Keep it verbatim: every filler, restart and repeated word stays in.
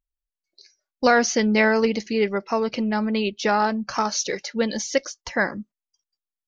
Larson narrowly defeated Republican nominee John Koster to win a sixth term.